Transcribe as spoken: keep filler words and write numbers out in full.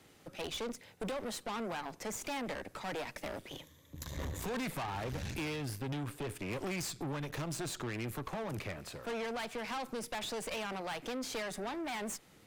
for patients who don't respond well to standard cardiac therapy. forty-five is the new fifty, at least when it comes to screening for colon cancer. For Your Life, Your Health, new specialist Ayana Likens shares one man's